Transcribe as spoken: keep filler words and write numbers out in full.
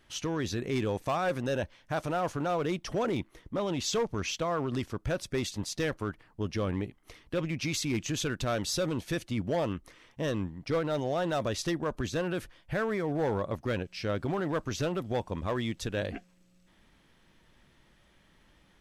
Stories at eight oh five, and then a half an hour from now at eight twenty, Melanie Soper, Star Relief for Pets based in Stamford, will join me. W G C H Visitor Time seven fifty-one, and joined on the line now by State Representative Harry Arora of Greenwich. Uh, good morning, Representative. Welcome. How are you today?